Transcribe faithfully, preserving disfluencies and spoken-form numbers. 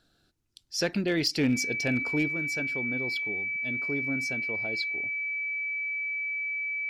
Secondary students attend Cleveland Central Middle School and Cleveland Central High School.